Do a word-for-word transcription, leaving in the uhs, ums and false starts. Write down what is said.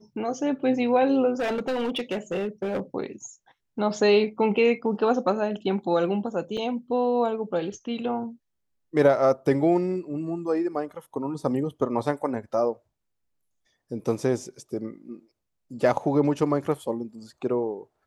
No sé, pues igual, o sea, no tengo mucho que hacer, pero pues, no sé, ¿con qué, con qué vas a pasar el tiempo? ¿Algún pasatiempo? ¿Algo por el estilo? Mira, ah, tengo un, un mundo ahí de Minecraft con unos amigos, pero no se han conectado. Entonces, este, mm, ya jugué mucho Minecraft solo, entonces quiero.